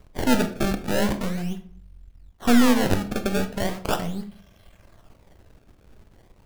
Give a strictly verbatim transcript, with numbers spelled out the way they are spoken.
to the point where I, I know that it's because of past time.